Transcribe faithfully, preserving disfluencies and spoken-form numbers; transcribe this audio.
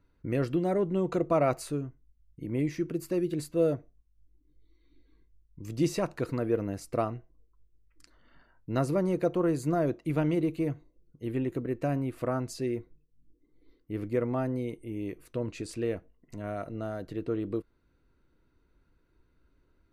международную корпорацию, имеющую представительство в десятках, наверное, стран, название которой знают и в Америке, и в Великобритании, и Франции, и в Германии, и в том числе на территории бывшей